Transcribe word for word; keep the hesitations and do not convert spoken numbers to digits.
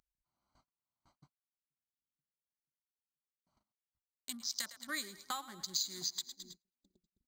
In step three, solvent is used.